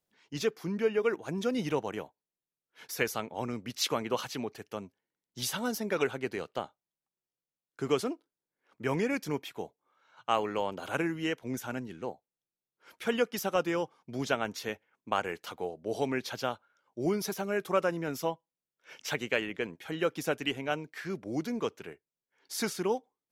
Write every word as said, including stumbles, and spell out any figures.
이제 분별력을 완전히 잃어버려 세상 어느 미치광이도 하지 못했던 이상한 생각을 하게 되었다. 그것은 명예를 드높이고 아울러 나라를 위해 봉사하는 일로 편력기사가 되어 무장한 채 말을 타고 모험을 찾아 온 세상을 돌아다니면서 자기가 읽은 편력기사들이 행한 그 모든 것들을 스스로